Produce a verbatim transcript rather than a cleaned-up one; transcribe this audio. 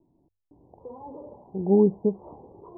гусев